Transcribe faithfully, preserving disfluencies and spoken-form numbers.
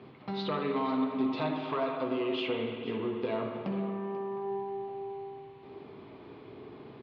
Starting on the tenth fret of the A string, your root there.